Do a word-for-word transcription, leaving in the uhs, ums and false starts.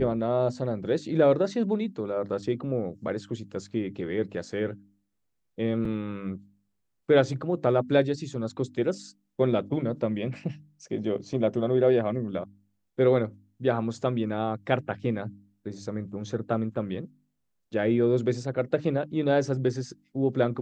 que van a San Andrés. Y la verdad sí es bonito, la verdad sí hay como varias cositas que, que ver, que hacer. Em, pero así como tal la playa, sí son las costeras, con la tuna también. Es que yo sin la tuna no hubiera viajado a ningún lado. Pero bueno, viajamos también a Cartagena, precisamente un certamen también. Ya he ido dos veces a Cartagena y una de esas veces hubo plan